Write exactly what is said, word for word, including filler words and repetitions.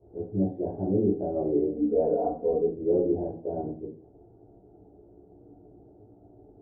مثل همه صنایع دیگر افراد زیادی هستند که